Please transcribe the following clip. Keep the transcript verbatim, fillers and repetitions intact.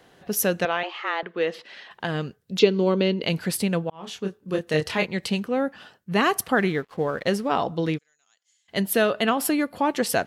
episode that I had with um, Jen Lorman and Christina Walsh with, with the Tighten Your Tinkler, that's part of your core as well, believe it or not. And so, and also your quadriceps.